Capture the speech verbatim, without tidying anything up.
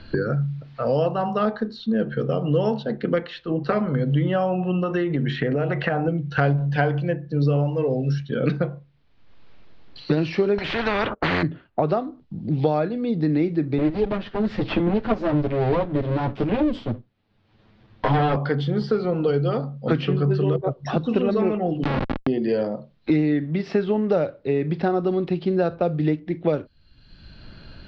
ya. O adam daha kötüsünü yapıyordu abi. Ne olacak ki? Bak işte utanmıyor. Dünya umurunda değil gibi şeylerle kendimi tel, telkin ettiğim zamanlar olmuştu yani. Yani şöyle bir şey de var. Adam vali miydi neydi? Belediye başkanı seçimini kazandırıyor ya. Birini hatırlıyor musun? Aa, kaçıncı sezondaydı o? Onu Kaçıncı çok hatırlamıyorum. Çok uzun zaman oldu değil ya. Ee, bir sezonda e, bir tane adamın tekinde hatta bileklik var.